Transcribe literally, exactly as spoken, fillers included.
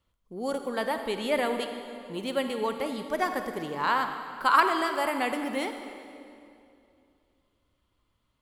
ஊருக்குள்ளதான் பெரிய ரவுடி. மிதிவண்டி ஓட்ட இப்பதான் கத்துக்கிறியா? காலெல்லாம் வேற நடுங்குது.